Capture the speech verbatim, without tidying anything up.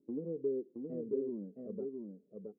a little bit ambivalent about